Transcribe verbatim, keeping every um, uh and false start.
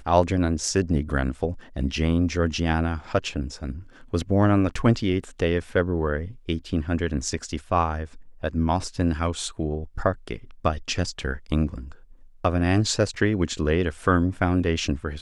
Algernon Sidney Grenfell and Jane Georgiana Hutchinson, was born on the twenty-eighth day of February, eighteen sixty-five, at Mostyn House School, Parkgate, by Chester, England. Of an ancestry which laid a firm foundation for his